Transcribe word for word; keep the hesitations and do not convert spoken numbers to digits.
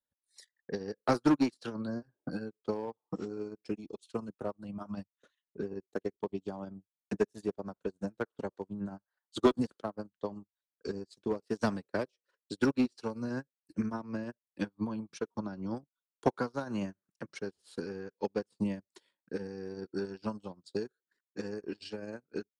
A z drugiej strony to, czyli od strony prawnej mamy, tak jak powiedziałem, decyzję pana prezydenta, która powinna zgodnie z prawem tą sytuację zamykać. Z drugiej strony mamy w moim przekonaniu pokazanie przez obecnie rządzących, że